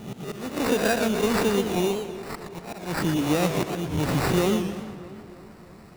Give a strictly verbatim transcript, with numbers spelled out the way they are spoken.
Se trata entonces de que esta posibilidad, esta disposición